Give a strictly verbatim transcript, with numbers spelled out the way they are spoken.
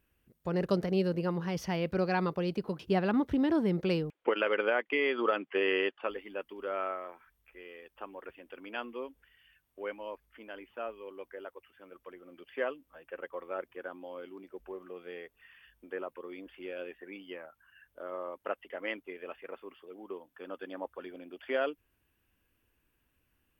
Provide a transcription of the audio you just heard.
poner contenido, digamos, a ese programa político. Y hablamos primero de empleo. Pues la verdad que durante esta legislatura que estamos recién terminando, pues hemos finalizado lo que es la construcción del polígono industrial. Hay que recordar que éramos el único pueblo de, de la provincia de Sevilla, uh, prácticamente de la Sierra Sur seguro, que no teníamos polígono industrial.